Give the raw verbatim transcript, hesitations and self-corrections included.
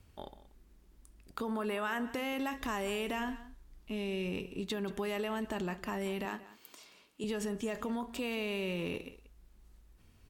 como levante la cadera, eh, y yo no podía levantar la cadera, y yo sentía como que